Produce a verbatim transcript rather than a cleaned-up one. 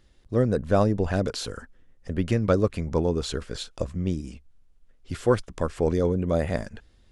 Learn that valuable habit, sir, and begin by looking below the surface of me. He forced the portfolio into my hand.